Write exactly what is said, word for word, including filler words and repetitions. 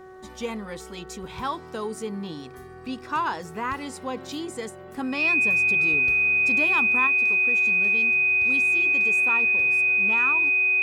generously to help those in need, because that is what Jesus commands us to do. Today on Practical Christian Living, we see the disciples now